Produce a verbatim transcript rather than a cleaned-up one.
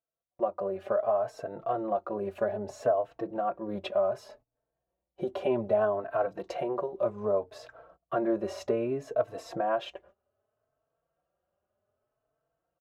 luckily for us and unluckily for himself, did not reach us. He came down out of the tangle of ropes under the stays of the smashed